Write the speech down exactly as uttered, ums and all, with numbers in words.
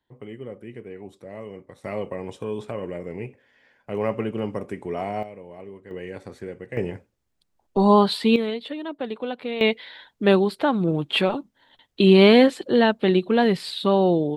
Una película a ti que te haya gustado en el pasado para no solo, tú sabes, hablar de mí. ¿Alguna película en particular o algo que veías así de pequeña? Oh, sí, de hecho hay una película que me gusta mucho y es la película de Soul.